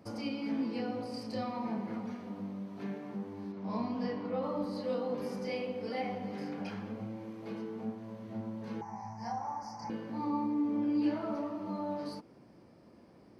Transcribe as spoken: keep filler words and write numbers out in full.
In your stone, on the crossroads, take left. Lost on your horse.